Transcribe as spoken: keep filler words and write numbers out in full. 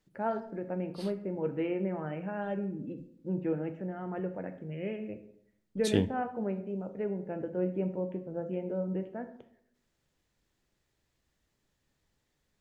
caos, pero también como el temor de me va a dejar y, y yo no he hecho nada malo para que me deje. Yo le Sí. estaba como encima preguntando todo el tiempo qué estás haciendo, dónde estás.